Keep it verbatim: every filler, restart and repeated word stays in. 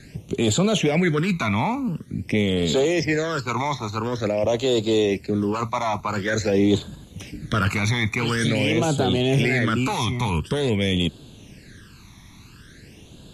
Es una ciudad muy bonita, ¿no? Que... Sí, sí, no, es hermosa, es hermosa. La verdad que, que, que un lugar para, para quedarse a vivir. Para quedarse a vivir, qué bueno. El clima es, también es clima, todo, todo, todo Medellín.